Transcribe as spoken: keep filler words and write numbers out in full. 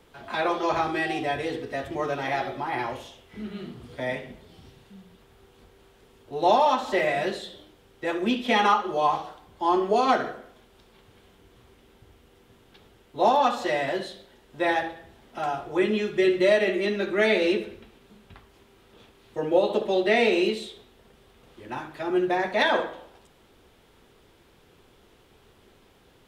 I don't know how many that is, but that's more than I have at my house. Okay? Law says that we cannot walk on water. Law says that uh, when you've been dead and in the grave for multiple days, you're not coming back out.